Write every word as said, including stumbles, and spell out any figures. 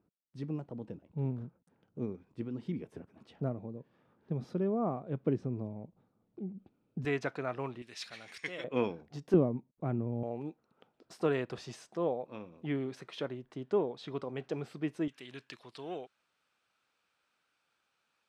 自分が保てないというか、うんうん、自分の日々が辛くなっちゃう。なるほど。でもそれはやっぱりその脆弱な論理でしかなくて、うん、実はあのストレートシスというセクシュアリティと仕事がめっちゃ結びついているってことを